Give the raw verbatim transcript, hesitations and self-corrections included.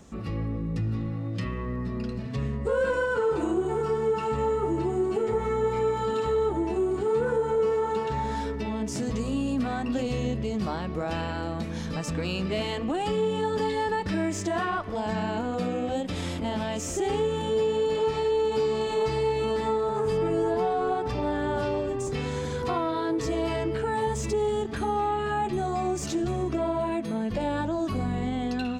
Once a demon lived in my brow. I screamed and wailed and I cursed out loud, and I sailed through the clouds on ten crested cardinals to guard my battleground.